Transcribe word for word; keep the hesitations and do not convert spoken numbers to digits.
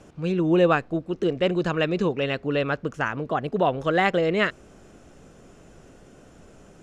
ไม่รู้เลยว่ะกูกูตื่นเต้นกูทำอะไรไม่ถูกเลยนะกูเลยมาปรึกษามึงก่อนนี่กูบอกมึงคนแรกเลยเนี่ย